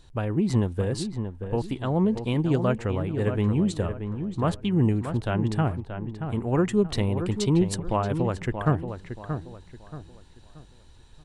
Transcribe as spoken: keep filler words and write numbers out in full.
By reason of this, both the element and the electrolyte that have been used up must be renewed from time to time in order to obtain a continued supply of electric current.